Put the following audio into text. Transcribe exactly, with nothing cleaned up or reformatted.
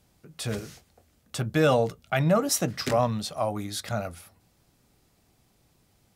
to to build, I noticed the drums always kind of